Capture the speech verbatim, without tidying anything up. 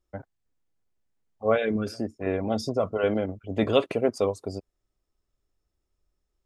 Ouais, ouais, moi aussi, c'est moi aussi, c'est un peu la même. J'étais grave curieux de savoir ce que c'est.